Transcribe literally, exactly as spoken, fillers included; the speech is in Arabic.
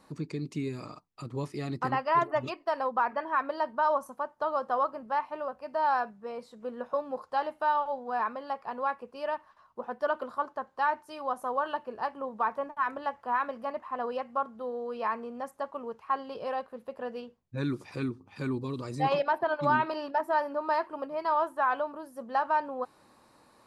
اشوفك انت هتوافقي يعني انا تعملي جاهزة كده. جدا، لو بعدين هعمل لك بقى وصفات طاجن طواجن بقى حلوة كده بش- باللحوم مختلفة، واعمل لك انواع كتيرة، واحط لك الخلطة بتاعتي واصور لك الاكل، وبعدين هعمل لك هعمل جانب حلويات برضو يعني الناس تاكل وتحلي. ايه رأيك في الفكرة دي؟ حلو حلو حلو، برضه عايزين زي كل. مثلا واعمل مثلا ان هم ياكلوا من هنا واوزع عليهم رز بلبن